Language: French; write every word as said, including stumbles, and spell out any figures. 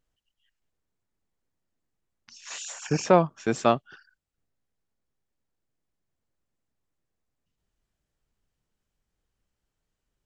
C'est ça, c'est ça.